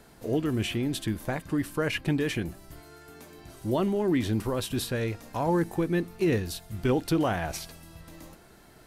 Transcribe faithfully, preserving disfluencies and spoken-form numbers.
older machines to factory fresh condition. One more reason for us to say our equipment is built to last.